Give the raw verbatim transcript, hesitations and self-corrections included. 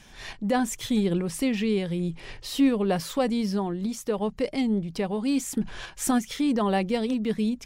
D'inscrire le C G R I sur la soi-disant liste européenne du terrorisme s'inscrit dans la guerre hybride